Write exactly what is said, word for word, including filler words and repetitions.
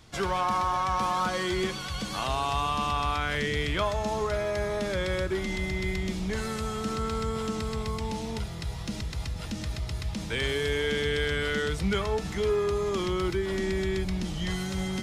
Dry. I already knew. There's no good in